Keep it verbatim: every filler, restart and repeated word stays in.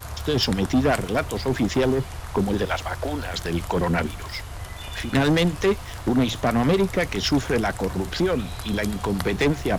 sometida a relatos oficiales como el de las vacunas del coronavirus. Finalmente, una Hispanoamérica que sufre la corrupción y la incompetencia